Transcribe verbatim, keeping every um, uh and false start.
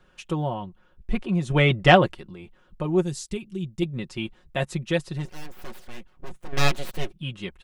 along, picking his way delicately, but with a stately dignity that suggested his ancestry with the majesty of Egypt.